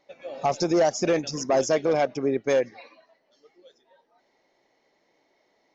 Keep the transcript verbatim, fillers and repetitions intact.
After the accident, his bicycle had to be repaired.